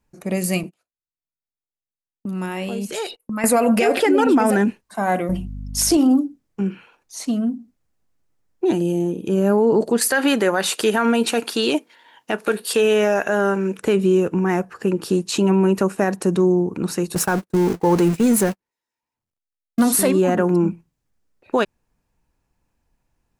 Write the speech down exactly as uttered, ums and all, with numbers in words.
por exemplo. Pois é, Mas, mas o é o aluguel que é também às normal, vezes é né? muito caro. Sim, Hum. sim. É, é o, o custo da vida. Eu acho que realmente aqui é porque ahn, teve uma época em que tinha muita oferta do, não sei se tu sabe, do Golden Visa, Não sei que muito. eram,